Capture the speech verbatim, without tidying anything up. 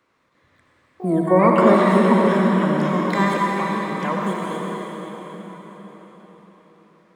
如果佢喺紅磡龍騰街趕唔到便利